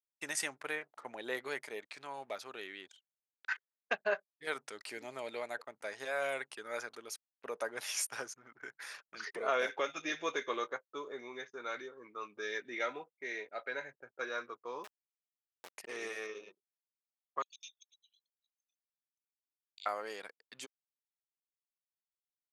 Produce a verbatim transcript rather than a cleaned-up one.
tiene siempre como el ego de creer que uno va a sobrevivir, ¿cierto? Que uno no lo van a contagiar, que uno va a ser de los protagonistas, el A prota. ver, ¿cuánto tiempo te colocas tú en un escenario en donde, digamos que apenas está estallando todo? Okey. Eh, ¿cuánto A ver, yo